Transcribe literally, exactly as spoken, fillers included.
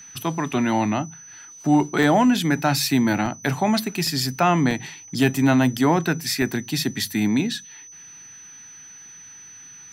στον πρώτο αιώνα, που αιώνες μετά σήμερα ερχόμαστε και συζητάμε για την αναγκαιότητα της ιατρικής επιστήμης